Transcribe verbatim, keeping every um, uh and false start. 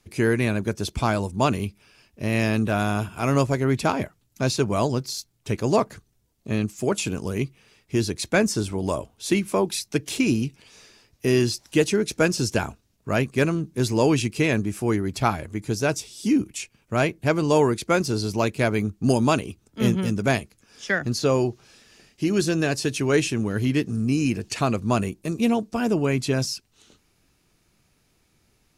Security, and I've got this pile of money, and uh, I don't know if I can retire. I said, well, let's take a look. And fortunately, his expenses were low. See, folks, the key is get your expenses down, right? Get them as low as you can before you retire, because that's huge, right? Having lower expenses is like having more money in, mm-hmm. in the bank. Sure. And so he was in that situation where he didn't need a ton of money. And, you know, by the way, Jess,